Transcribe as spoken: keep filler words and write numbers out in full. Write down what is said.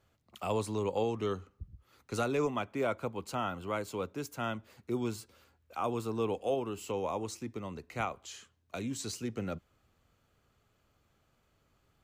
I was a little older because I lived with my tia a couple times, right? So at this time, it was I was a little older, so I was sleeping on the couch. I used to sleep in the